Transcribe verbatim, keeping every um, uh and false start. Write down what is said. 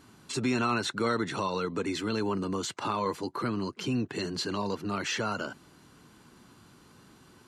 To be an honest garbage hauler, but he's really one of the most powerful criminal kingpins in all of Nar Shaddaa.